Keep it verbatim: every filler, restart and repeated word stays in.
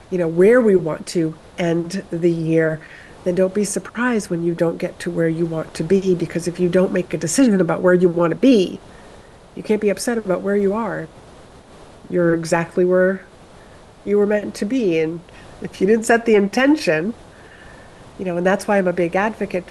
you know, where we want to end the year, then don't be surprised when you don't get to where you want to be, because if you don't make a decision about where you want to be, you can't be upset about where you are. You're exactly where you were meant to be. And if you didn't set the intention, you know, and that's why I'm a big advocate